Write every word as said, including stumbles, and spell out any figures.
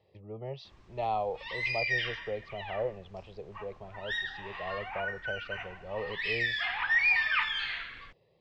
rumors. Now, as much as this breaks my heart, and as much as it would break my heart to see a guy like Vladimir Tarasenko go, it is